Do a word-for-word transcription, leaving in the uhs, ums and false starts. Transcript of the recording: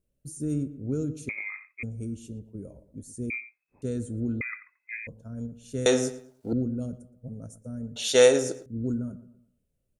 You say wheelchair in Haitian Creole. You say chairs will not time. Chairs will not understand. Chairs will not.